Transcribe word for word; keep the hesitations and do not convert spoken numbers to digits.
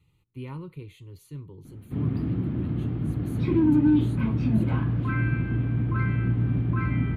The allocation of symbols and formatting conventions specific to each song.